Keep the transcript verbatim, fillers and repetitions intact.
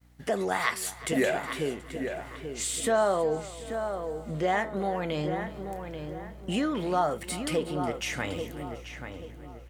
the last to yeah. to, to yeah. So, so that morning, that morning, you loved you taking loved the train. Taking the train.